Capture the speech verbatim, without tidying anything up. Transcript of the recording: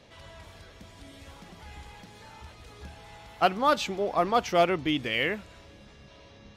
I'd much more, I'd much rather be there